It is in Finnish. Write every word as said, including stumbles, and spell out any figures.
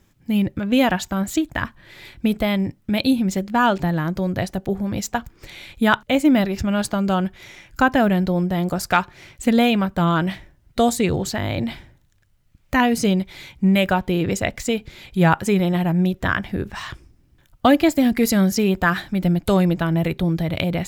niin mä vierastan sitä, miten me ihmiset vältellään tunteista puhumista. Ja esimerkiksi mä nostan ton kateuden tunteen, koska se leimataan tosi usein täysin negatiiviseksi ja siinä ei nähdä mitään hyvää. Oikeastihan kyse on siitä, miten me toimitaan eri tunteiden edessä.